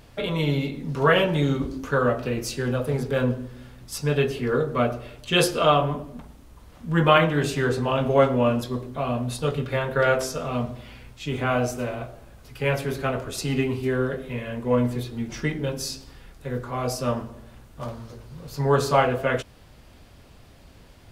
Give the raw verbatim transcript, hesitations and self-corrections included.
Any brand new prayer updates here, nothing's been submitted here, but just um, reminders here, some ongoing ones. With um, Snooki Pankratz, um, she has that the cancer is kind of proceeding here and going through some new treatments that could cause some, um, some more side effects.